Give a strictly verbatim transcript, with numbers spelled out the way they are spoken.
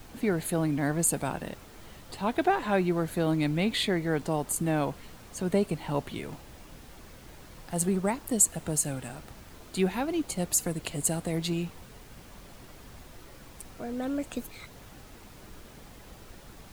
If you were feeling nervous about it, talk about how you were feeling and make sure your adults know so they can help you. As we wrap this episode up, do you have any tips for the kids out there, G? Remember, kids,